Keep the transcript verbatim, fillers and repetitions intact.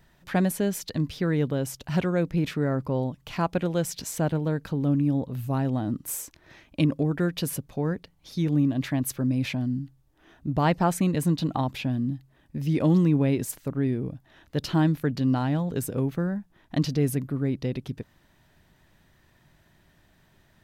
Premicist, imperialist, heteropatriarchal, capitalist, settler, colonial violence in order to support healing and transformation. Bypassing isn't an option. The only way is through. The time for denial is over, and today's a great day to keep it.